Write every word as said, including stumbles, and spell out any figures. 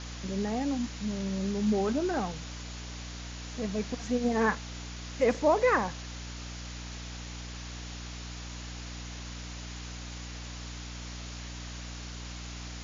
né? No, no, no molho, não. Você vai cozinhar, refogar.